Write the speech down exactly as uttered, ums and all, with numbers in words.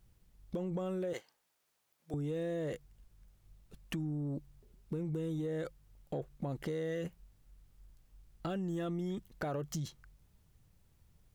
Gbangban le boye tu gbengben ye okpanke aniami karoti